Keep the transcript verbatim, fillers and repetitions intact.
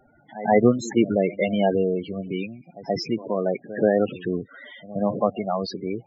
I don't sleep like any other human being. I sleep for like twelve to you know fourteen hours a day.